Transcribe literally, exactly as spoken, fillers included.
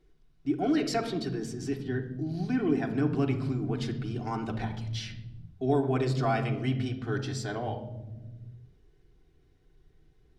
The only exception to this is if you literally have no bloody clue what should be on the package, or what is driving repeat purchase at all.